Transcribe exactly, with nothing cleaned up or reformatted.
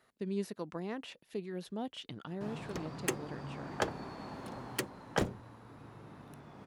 The musical branch figures much in Irish Romantic literature.